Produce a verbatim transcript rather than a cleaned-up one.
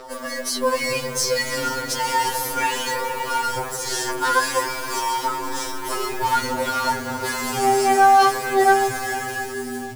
Between two different worlds, I know the one I know.